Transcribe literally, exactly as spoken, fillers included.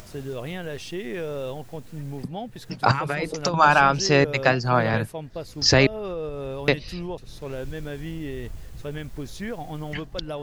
C'est de rien lâcher, euh, on continue le mouvement puisque हाँ भाई तुम आराम से निकल जाओ यार सही on est toujours sur la même avis et sur la même posture, on n'en veut pas de la